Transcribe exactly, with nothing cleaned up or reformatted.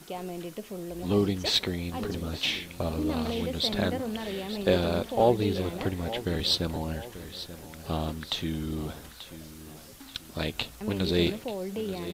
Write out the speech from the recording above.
loading screen pretty much of uh, Windows ten. Uh, all these look pretty much very similar um, to like Windows eight.